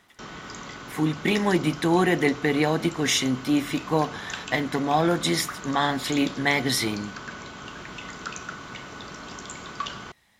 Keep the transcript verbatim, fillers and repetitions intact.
Fu il primo editore del periodico scientifico Entomologist Monthly Magazine.